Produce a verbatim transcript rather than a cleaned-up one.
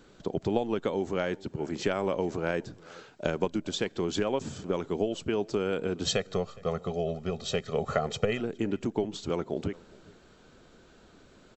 Op de landelijke overheid, de provinciale overheid. Uh, wat doet de sector zelf? Welke rol speelt uh, de sector? Welke rol wil de sector ook gaan spelen in de toekomst? Welke ontwikkeling?